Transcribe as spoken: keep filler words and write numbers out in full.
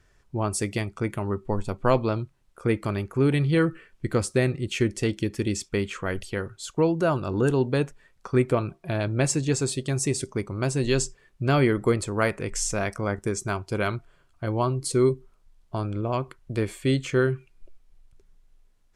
Once again, click on report a problem, click on include in here, because then it should take you to this page right here. Scroll down a little bit, click on uh, messages, as you can see, so click on messages. Now you're going to write exactly like this now to them. I want to unlock the feature